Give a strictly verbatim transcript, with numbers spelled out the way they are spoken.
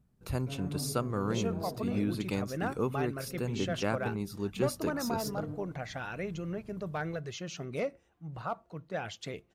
attention to submarines to use against the overextended Japanese logistics system.